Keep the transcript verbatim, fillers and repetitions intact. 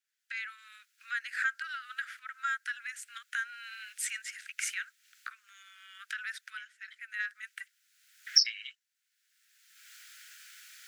pero manejándolo de una forma tal vez no tan ciencia ficción como tal vez pueda ser generalmente. Sí.